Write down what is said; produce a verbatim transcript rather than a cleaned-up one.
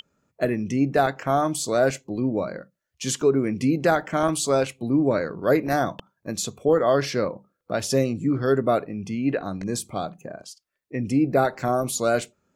at Indeed.com slash Blue Wire. Just go to Indeed.com slash Blue Wire right now and support our show by saying you heard about Indeed on this podcast. Indeed.com slash